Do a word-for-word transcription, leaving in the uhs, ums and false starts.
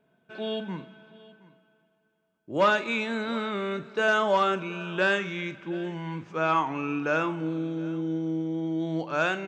وإن توليتم فاعلموا أن